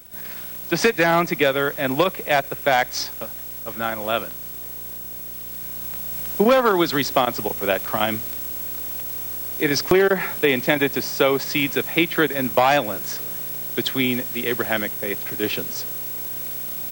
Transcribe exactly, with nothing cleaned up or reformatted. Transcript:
to sit down together and look at the facts of nine eleven. Whoever was responsible for that crime, it is clear they intended to sow seeds of hatred and violence between the Abrahamic faith traditions.